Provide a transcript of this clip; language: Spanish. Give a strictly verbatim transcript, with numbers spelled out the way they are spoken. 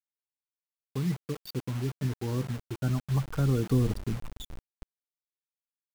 Con esto se convierte en el jugador mexicano más caro de todos los tiempos.